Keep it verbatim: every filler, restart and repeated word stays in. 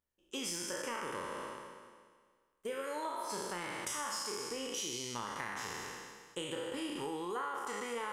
is the capital. There are lots of fantastic beaches in my country, and the people love to be out